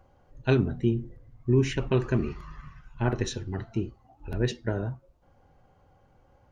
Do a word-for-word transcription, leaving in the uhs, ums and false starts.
Al matí, pluja pel camí; arc de Sant Martí, a la vesprada.